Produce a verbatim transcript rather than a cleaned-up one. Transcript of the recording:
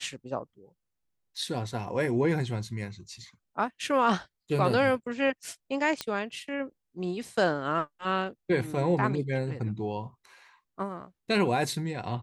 食比较多。是啊是啊，我也我也很喜欢吃面食，其实啊，是吗？广东人不是应该喜欢吃米粉啊？啊，对，粉我们那边很多，嗯，但是我爱吃面啊。